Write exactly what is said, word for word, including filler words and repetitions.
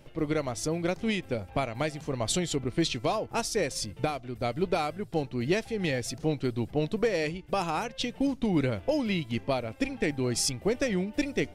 Programação gratuita. Para mais informações sobre o festival, acesse w w w ponto i f m s ponto e d u ponto b r barra arte e cultura ou ligue para trinta e dois, cinquenta e um, trinta e quatro